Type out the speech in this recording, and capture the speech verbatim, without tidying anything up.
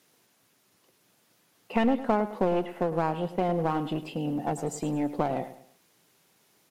Kanatkar played for Rajasthan Ranji team as a senior player.